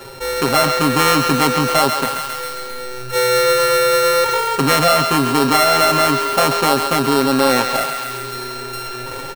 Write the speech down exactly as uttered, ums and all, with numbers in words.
The house preserves a different culture. The house is the dynamic cultural center in America.